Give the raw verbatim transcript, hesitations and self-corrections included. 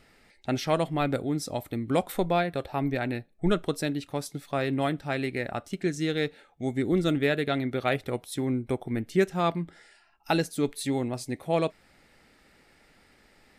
dann schau doch mal bei uns auf dem Blog vorbei. Dort haben wir eine hundertprozentig kostenfreie, neunteilige Artikelserie, wo wir unseren Werdegang im Bereich der Optionen dokumentiert haben. Alles zur Option, was ist eine Call-Option?